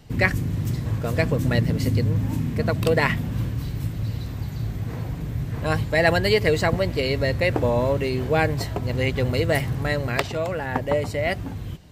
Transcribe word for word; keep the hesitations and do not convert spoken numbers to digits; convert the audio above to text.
cắt. Còn các phần mềm thì mình sẽ chỉnh cái tốc tối đa. Rồi, vậy là mình đã giới thiệu xong với anh chị về cái bộ DeWalt nhập từ thị trường Mỹ về, mang mã số là D C S